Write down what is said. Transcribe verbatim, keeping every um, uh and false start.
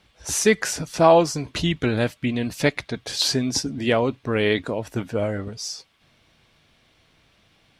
Six thousand people have been infected since the outbreak of the virus.